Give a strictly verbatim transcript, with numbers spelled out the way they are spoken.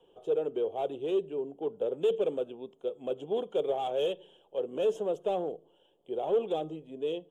आचरण व्यवहार है जो उनको डरने पर मजबूत कर, मजबूर कर रहा है। और मैं समझता हूं कि राहुल गांधी जी ने